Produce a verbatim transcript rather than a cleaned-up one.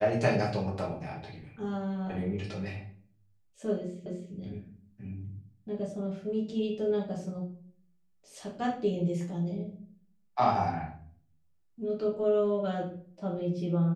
やりたいなと思ったもんね、あの時の。あれを見るとね。そうですですね。うんうん、なんかその踏切となんかその坂っていうんですかね。はい。のところが多分一番